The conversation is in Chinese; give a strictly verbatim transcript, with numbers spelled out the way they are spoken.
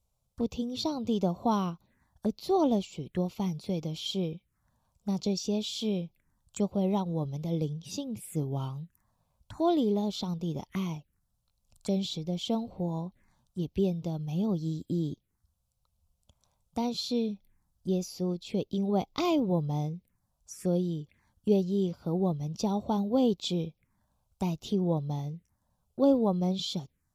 不听上帝的话，而做了许多犯罪的事，那这些事就会让我们的灵性死亡，脱离了上帝的爱，真实的生活也变得没有意义。但是耶稣却因为爱我们，所以愿意和我们交换位置，代替我们，为我们舍